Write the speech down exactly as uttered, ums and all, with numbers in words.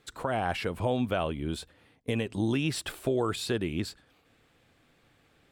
crash of home values in at least four cities.